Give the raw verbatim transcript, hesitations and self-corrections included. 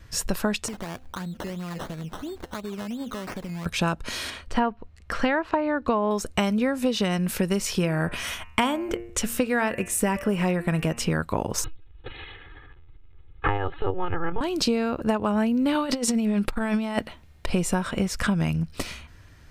So the first is that on January seventeenth, I'll be running a goal setting workshop to help clarify your goals and your vision for this year and to figure out exactly how you're going to get to your goals. I also want to remind you that while I know it isn't even Purim yet, Pesach is coming.